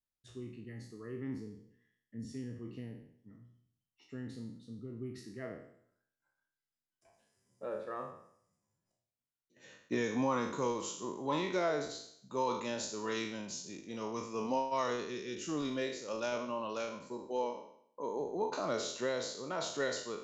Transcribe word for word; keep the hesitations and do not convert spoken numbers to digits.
this week against the Ravens and, and seeing if we can't, you know, string some, some good weeks together. Uh, Teron? Yeah, good morning, Coach. When you guys go against the Ravens, you know, with Lamar, it, it truly makes eleven on eleven football. What kind of stress, well, not stress, but